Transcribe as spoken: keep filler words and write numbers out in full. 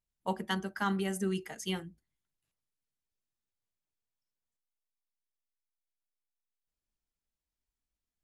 o qué tanto cambias de ubicación.